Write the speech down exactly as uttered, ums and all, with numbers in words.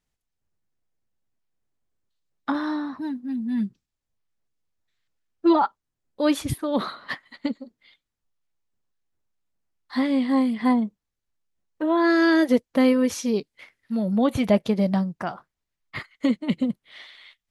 ああ、うんうんうん。うわ、美味しそう。はいはいはい。うわー、絶対美味しい。もう文字だけでなんか